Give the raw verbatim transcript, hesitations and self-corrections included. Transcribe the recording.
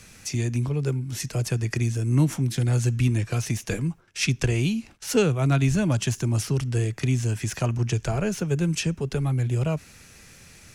ție, dincolo de situația de criză, nu funcționează bine ca sistem. Și trei, să analizăm aceste măsuri de criză fiscal-bugetară, să vedem ce putem ameliora.